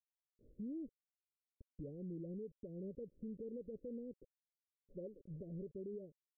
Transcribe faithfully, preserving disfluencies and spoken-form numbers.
त्या मुलाने पाण्यातच शिंकरलं त्याचं नाक. चल बाहेर पडूया.